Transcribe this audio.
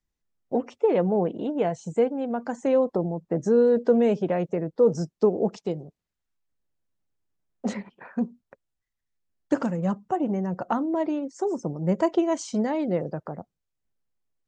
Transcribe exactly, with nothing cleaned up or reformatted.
起きてりゃもういいや、自然に任せようと思ってずーっと目開いてるとずっと起きてるの。だからやっぱりね、なんかあんまりそもそも寝た気がしないのよ、だから。